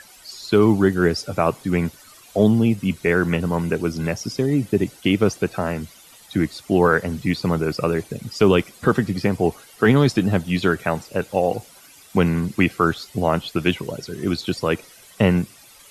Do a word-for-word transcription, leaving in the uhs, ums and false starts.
so rigorous about doing only the bare minimum that was necessary that it gave us the time to explore and do some of those other things. So like, perfect example, Brainoise didn't have user accounts at all when we first launched the visualizer. It was just like, and